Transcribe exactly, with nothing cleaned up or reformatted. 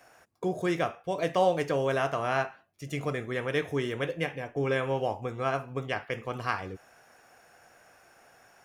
กูคุยกับพวกไอ้โต้งไอ้โจไปแล้วแต่ว่าจริงๆคนอื่นกูยังไม่ได้คุยยังไม่ได้เนี่ยเนี่ยกูเลยมาบอกมึงว่ามึงอยากเป็นคนถ่ายหรือ